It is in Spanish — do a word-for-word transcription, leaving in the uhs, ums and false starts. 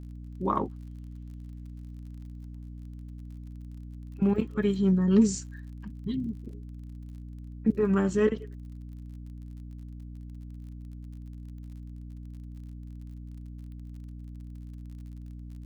Wow, muy originales. Demasiado originales.